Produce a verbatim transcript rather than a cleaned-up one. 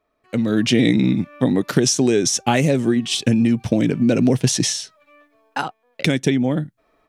emerging from a chrysalis. I have reached a new point of metamorphosis. Oh. Can I tell you more?